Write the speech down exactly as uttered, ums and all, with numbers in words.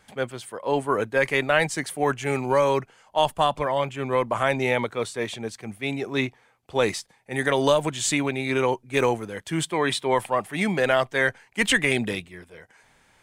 Memphis for over a decade. nine sixty-four June Road, off Poplar on June Road, behind the Amoco station. It's conveniently placed, and you're going to love what you see when you get over there. Two-story storefront for you men out there. Get your game day gear there.